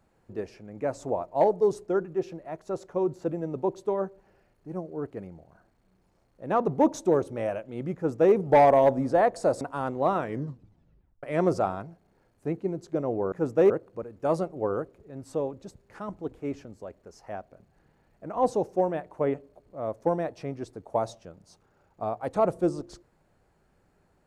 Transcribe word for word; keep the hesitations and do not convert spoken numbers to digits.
edition. And guess what? All of those third edition access codes sitting in the bookstore, they don't work anymore. And now the bookstore's mad at me because they've bought all these access online, Amazon, thinking it's going to work because they work, but it doesn't work. And so just complications like this happen. And also format, uh, format changes to questions. Uh, I taught a physics